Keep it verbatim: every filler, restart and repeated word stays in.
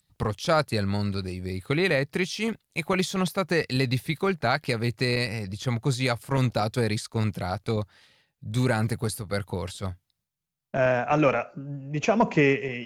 approcciati al mondo dei veicoli elettrici e quali sono state le difficoltà che avete, eh, diciamo così, affrontato e riscontrato durante questo percorso. Eh, allora, diciamo che